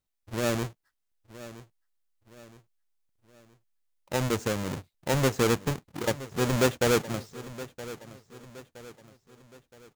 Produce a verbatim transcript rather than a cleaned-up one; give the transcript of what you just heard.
Yani yani yani yani onu da sevmedim. Onu da seyrettim. Dedim beş para etmez. Dedim beş para etmez. Dedim beş para etmez. Dedim beş para etmez.